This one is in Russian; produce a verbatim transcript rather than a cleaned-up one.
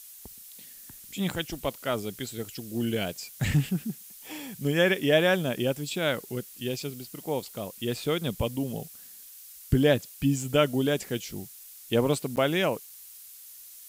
Вообще не хочу подкаст записывать, я хочу гулять. Но я, я реально, я отвечаю, вот я сейчас без приколов сказал, я сегодня подумал, блядь, пизда, гулять хочу. Я просто болел,